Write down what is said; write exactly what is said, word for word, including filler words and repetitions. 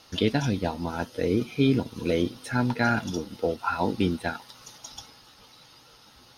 唔記得去油麻地熙龍里參加緩步跑練習